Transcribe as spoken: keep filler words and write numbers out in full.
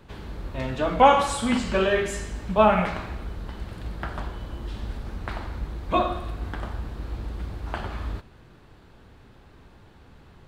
And jump up, switch the legs, bang. Huh.